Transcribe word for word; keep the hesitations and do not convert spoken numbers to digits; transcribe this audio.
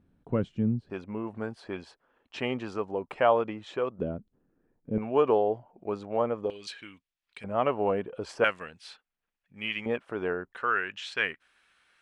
questions, his movements, his changes of locality showed that. And Woodhull was one of those who cannot avoid a severance, needing it for their courage sake.